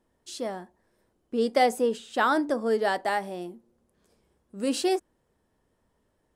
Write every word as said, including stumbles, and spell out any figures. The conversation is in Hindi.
भीतर से शांत हो जाता है। विषय